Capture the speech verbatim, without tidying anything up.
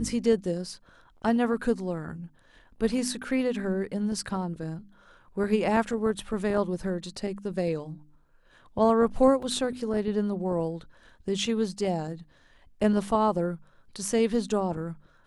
Since he did this, I never could learn, but he secreted her in this convent, where he afterwards prevailed with her to take the veil. While a report was circulated in the world that she was dead, and the father, to save his daughter,